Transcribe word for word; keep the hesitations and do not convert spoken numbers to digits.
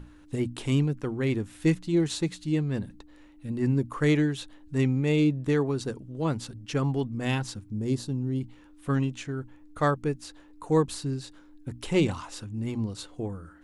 They came at the rate of fifty or sixty a minute, and in the craters they made there was at once a jumbled mass of masonry, furniture, carpets, corpses, a chaos of nameless horror.